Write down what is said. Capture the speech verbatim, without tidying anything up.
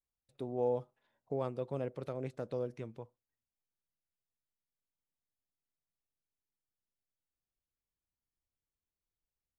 estuvo jugando con el protagonista todo el tiempo.